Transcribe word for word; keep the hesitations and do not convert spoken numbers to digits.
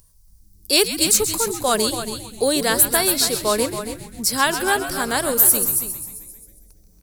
এর কিছুক্ষণ পরে ওই রাস্তায় এসে পড়েন ঝাড়গ্রাম থানার ওসি।